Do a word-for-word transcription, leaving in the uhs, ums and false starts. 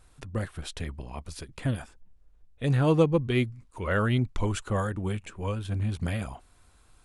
at the breakfast table opposite Kenneth, and held up a big, glaring postcard which was in his mail.